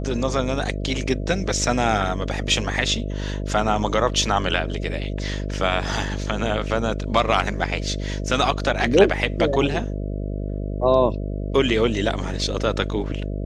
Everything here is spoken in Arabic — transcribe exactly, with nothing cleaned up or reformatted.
النظر ان انا اكيل جدا، بس انا ما بحبش المحاشي، فانا ما جربتش نعملها قبل كده يعني. ف... فانا فانا بره عن المحاشي، بس انا اكتر اكله بص بحب يعني، اكلها. اه قول لي قول لي لا معلش قطعتك، اقول.